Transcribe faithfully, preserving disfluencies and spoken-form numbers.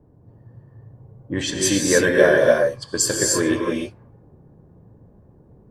You should see the other guy, specifically